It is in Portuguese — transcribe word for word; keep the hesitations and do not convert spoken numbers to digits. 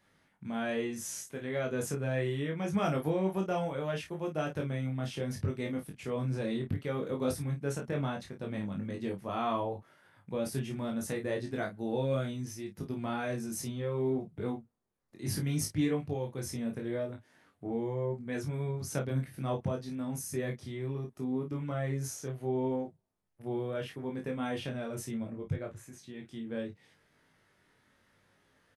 Mas, tá ligado? Essa daí. Mas, mano, eu vou, eu vou dar um. Eu acho que eu vou dar também uma chance pro Game of Thrones aí, porque eu, eu gosto muito dessa temática também, mano. Medieval. Gosto de, mano, essa ideia de dragões e tudo mais, assim, eu, eu. Isso me inspira um pouco, assim, ó, tá ligado? Ou mesmo sabendo que o final pode não ser aquilo, tudo, mas eu vou. Vou, acho que eu vou meter marcha nela, assim, mano. Vou pegar pra assistir aqui, velho.